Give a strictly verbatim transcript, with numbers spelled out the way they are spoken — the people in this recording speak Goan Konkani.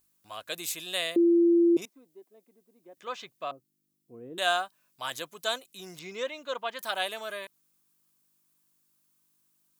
म्हाका दिशिल्लें हीच विद्येंतलें कितें तरी घेतलो शिकपाक, पळयल्या म्हाज्या पुतान इंजिनियरिंग करपाचें थारायलें मरे.